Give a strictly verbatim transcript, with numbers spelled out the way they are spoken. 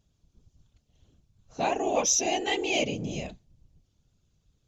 хорошее намерение